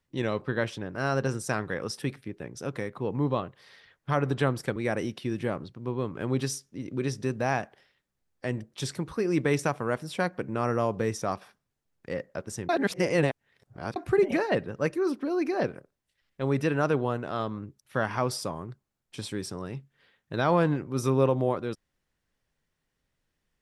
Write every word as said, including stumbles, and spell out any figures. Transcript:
you know, progression in. Ah, that doesn't sound great. Let's tweak a few things. Okay, cool. Move on. How did the drums come? We got to E Q the drums. Boom, boom, boom. And we just we just did that, and just completely based off a reference track, but not at all based off it at the same time. I understand it. I felt pretty good. Like, it was really good. And we did another one um for a house song just recently, and that one was a little more. There's